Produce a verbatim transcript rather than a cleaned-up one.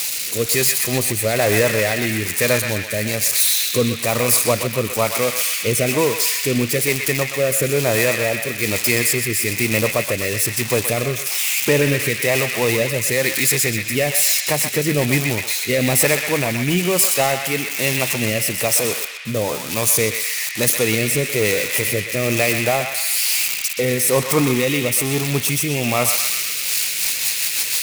coches como si fuera la vida real, y irte a las montañas con carros cuatro por cuatro es algo que mucha gente no puede hacerlo en la vida real porque no tiene suficiente dinero para tener ese tipo de carros, pero en el G T A lo podías hacer y se sentía casi casi lo mismo, y además era con amigos, cada quien en la comunidad de su casa. No, no sé, la experiencia que, que G T A Online da es otro nivel y va a subir muchísimo más